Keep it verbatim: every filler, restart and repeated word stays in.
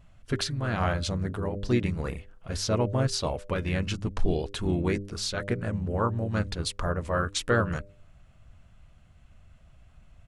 Fixing my eyes on the girl pleadingly, I settled myself by the edge of the pool to await the second and more momentous part of our experiment.